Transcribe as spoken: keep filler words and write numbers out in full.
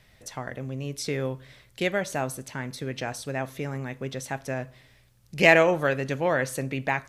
It's hard, and we need to give ourselves the time to adjust without feeling like we just have to get over the divorce and be back